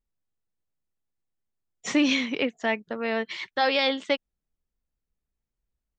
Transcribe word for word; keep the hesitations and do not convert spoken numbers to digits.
Sí, exacto, pero todavía él se,